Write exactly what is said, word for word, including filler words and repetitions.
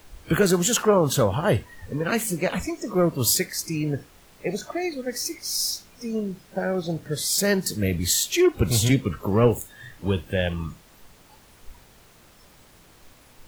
because it was just growing so high. I mean, I forget. I think the growth was sixteen. It was crazy. It was like sixteen thousand percent, maybe. Stupid, mm-hmm. stupid growth with um,